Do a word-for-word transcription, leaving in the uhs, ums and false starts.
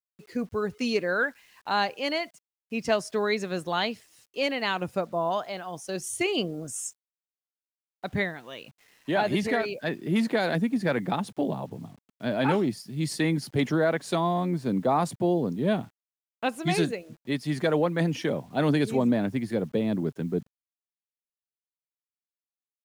Cooper Theater. Uh, in it, he tells stories of his life in and out of football and also sings, apparently. Yeah, uh, he's very... got, he's got, I think he's got a gospel album out. I, I know oh. he's, he sings patriotic songs and gospel, and yeah. That's amazing. He's, a, it's, he's got a one-man show. I don't think it's he's, one man. I think he's got a band with him, but